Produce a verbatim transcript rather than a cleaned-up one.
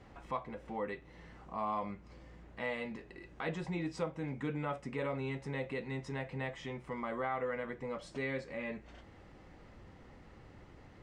fucking afford it. Um, and I just needed something good enough to get on the internet, get an internet connection from my router and everything upstairs, and